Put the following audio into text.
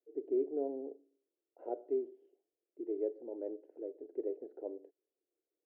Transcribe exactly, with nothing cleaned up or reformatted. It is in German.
Begegnung hatte ich, die dir jetzt im Moment vielleicht ins Gedächtnis kommt,